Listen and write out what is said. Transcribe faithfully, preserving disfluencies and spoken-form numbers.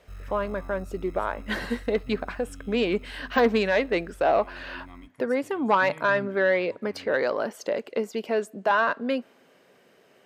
flying my friends to Dubai, if you ask me. I mean, I think so. The reason why I'm very materialistic is because that makes